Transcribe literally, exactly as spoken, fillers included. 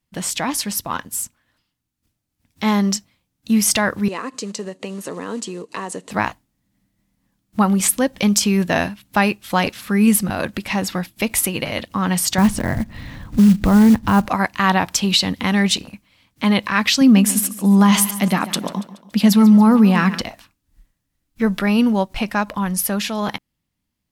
the stress response. And you start reacting to the things around you as a threat. When we slip into the fight, flight, freeze mode because we're fixated on a stressor, we burn up our adaptation energy, and it actually makes us less adaptable because we're more reactive. Your brain will pick up on social